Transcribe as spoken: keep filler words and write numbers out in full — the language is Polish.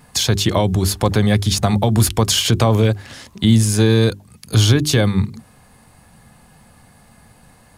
trzeci obóz, potem jakiś tam obóz podszczytowy i z życiem